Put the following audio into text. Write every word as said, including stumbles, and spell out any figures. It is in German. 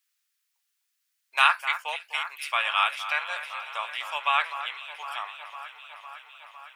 Nach wie vor blieben zwei Radstände und der Lieferwagen im Programm.